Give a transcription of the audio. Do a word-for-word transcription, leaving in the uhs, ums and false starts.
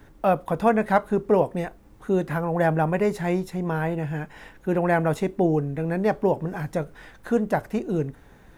เออขอโทษนะครับคือปลวกเนี่ยคือทางโรงแรมเราไม่ได้ใช้ใช้ไม้นะฮะคือโรงแรมเราใช้ปูนดังนั้นเนี่ยปลวกมันอาจจะขึ้นจากที่อื่น